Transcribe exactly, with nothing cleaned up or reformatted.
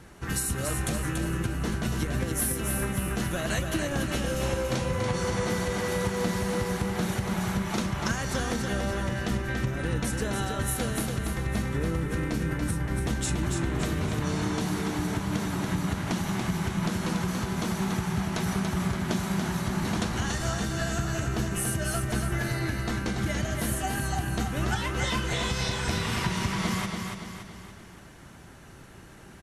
But I can't know. I don't know what it does. I don't know, self free, get yourself right there.